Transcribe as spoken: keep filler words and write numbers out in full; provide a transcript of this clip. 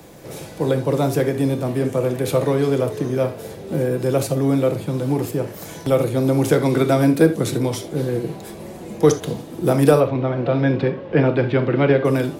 por la importancia que tiene también para el desarrollo de la actividad eh, de la salud en la región de Murcia. En la región de Murcia concretamente pues hemos eh, puesto la mirada fundamentalmente en atención primaria con el